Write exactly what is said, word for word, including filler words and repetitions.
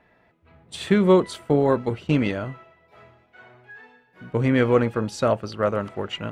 Two votes for Bohemia. Bohemia voting for himself is rather unfortunate.